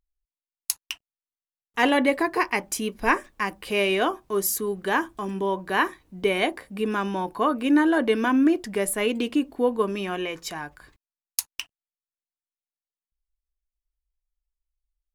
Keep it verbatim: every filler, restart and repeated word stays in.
Alode kaka atipa, akeyo, osuga, omboga, dek gi mamoko gin alode mamit ga saidi kikuogo miole chak.